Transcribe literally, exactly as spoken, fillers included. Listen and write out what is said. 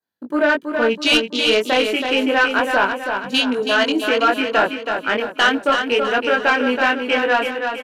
पुरात खंयचीय ईएसआयसी केंद्रां आसा जी युनानी सेवा दितात आनी तांचो केंद्र प्रकार निदान केंद्र आसा?